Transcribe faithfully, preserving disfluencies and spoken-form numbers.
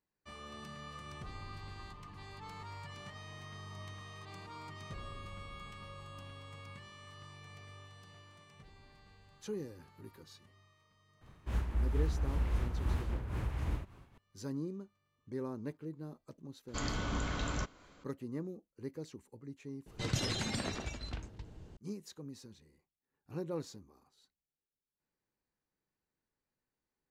Co je Rikasi? Negre stát francouzského. Za ním byla neklidná atmosféra. Proti němu Likasův obličej vcházel. Nic, komisaři. Hledal jsem vás.